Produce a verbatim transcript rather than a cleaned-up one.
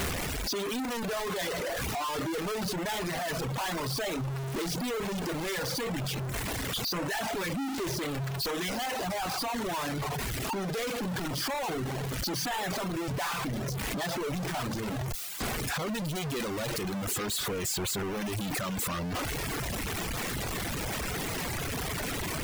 See, even though that uh, the emergency manager has the final say, they still need the mayor's signature. So that's where he fits in. So they have to have someone who they can control to sign some of these documents. That's where he comes in. How did he get elected in the first place, or sort of where did he come from?